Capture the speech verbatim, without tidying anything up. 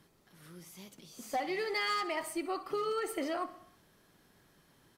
Vous êtes ici. Salut Luna, merci beaucoup, c'est gentil.